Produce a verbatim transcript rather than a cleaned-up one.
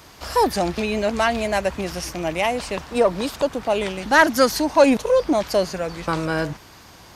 Chodzą i normalnie nawet nie zastanawiają się. I ognisko tu palili. Bardzo sucho i trudno, co zrobić. Mamy